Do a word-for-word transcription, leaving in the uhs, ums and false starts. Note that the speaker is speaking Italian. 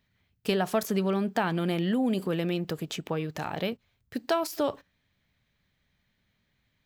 che la forza di volontà non è l'unico elemento che ci può aiutare, piuttosto